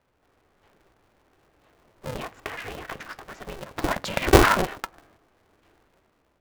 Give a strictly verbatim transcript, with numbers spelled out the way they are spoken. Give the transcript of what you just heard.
Нет, скажи, я хочу, чтобы за меня платили.